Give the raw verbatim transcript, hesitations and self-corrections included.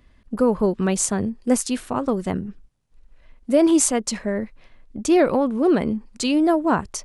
Go hope, my son, lest you follow them." Then he said to her, "Dear old woman, do you know what?